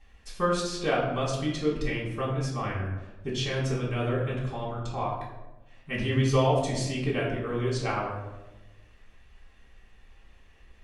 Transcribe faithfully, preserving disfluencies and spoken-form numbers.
First step must be to obtain from Miss Viner the chance of another and calmer talk, and he resolved to seek it at the earliest hour.